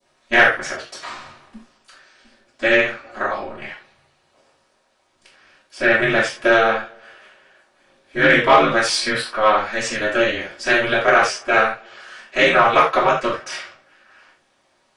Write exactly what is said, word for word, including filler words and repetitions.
järgmiselt. tee rahuni. see, millest Jüri palves just ka esile tõi, see, mille pärast Heino on lakkamatult